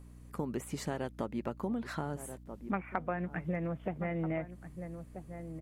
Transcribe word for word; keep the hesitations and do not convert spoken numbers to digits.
كن باستشارة طبيبكم الخاص. مرحبا وأهلا وسهلا.